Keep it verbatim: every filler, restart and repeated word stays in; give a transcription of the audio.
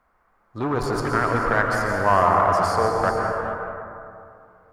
Lewis is currently practicing law as a sole practitioner.